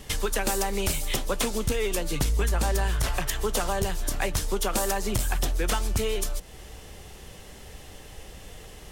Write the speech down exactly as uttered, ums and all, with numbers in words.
Uchagalani wathukutela nje kwenzakala uchakala ay uchakalazi bebangithe